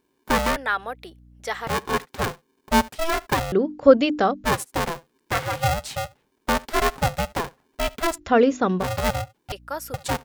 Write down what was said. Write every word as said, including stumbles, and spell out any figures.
ନାମଟି ଯାହାର ଅର୍ଥ ଖୋଦିତ ତାହା ହେଉଛି ପୀଠସ୍ଥଳୀ ସମ୍ବନ୍ଧ ଏକ ସୂଚନା।